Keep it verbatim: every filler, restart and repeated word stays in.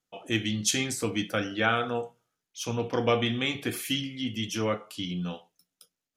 e Vincenzo Vitagliano sono probabilmente figli di Gioacchino.